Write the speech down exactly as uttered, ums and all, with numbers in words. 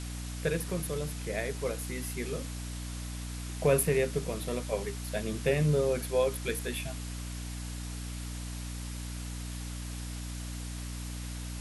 tres consolas que hay, por así decirlo, ¿cuál sería tu consola favorita? O sea, Nintendo, Xbox, PlayStation.